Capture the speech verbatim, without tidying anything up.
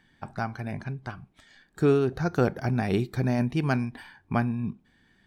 ตามคะแนนขั้นต่ำคือถ้าเกิดอันไหนคะแนนที่มันมัน